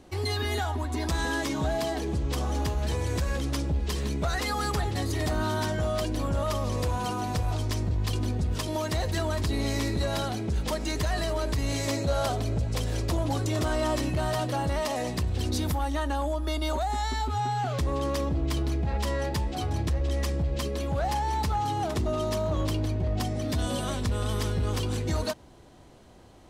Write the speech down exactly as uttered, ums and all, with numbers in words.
Chifwanyana umini wewe